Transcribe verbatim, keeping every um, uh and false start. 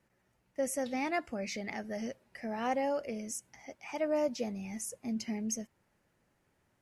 The savanna portion of the Cerrado is heterogeneous in terms of